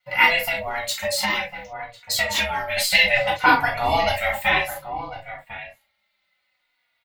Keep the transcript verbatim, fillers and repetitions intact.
Anything words could say, since you are receiving the proper goal of your faith.